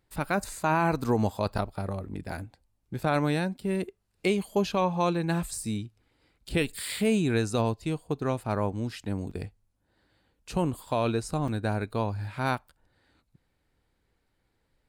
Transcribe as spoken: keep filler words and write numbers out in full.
فقط فرد رو مخاطب قرار میدن. میفرمایند که ای خوشا حال نفسی که خیر ذاتی خود را فراموش نموده، چون خالصان درگاه حق